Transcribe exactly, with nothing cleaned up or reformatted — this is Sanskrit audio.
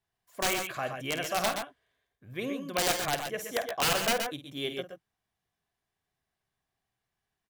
फ्रैड् खाद्येन सह विङ्ग् द्वयखाद्यस्य आर्डर् इत्येतत्